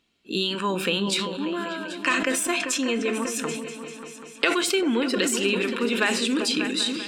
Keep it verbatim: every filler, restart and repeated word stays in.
e envolvente, com uma carga certinha de emoção. Eu gostei muito desse livro por diversos motivos.